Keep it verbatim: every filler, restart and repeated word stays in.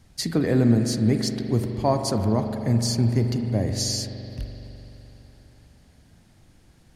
Musical elements mixed with parts of rock and synthetic bass.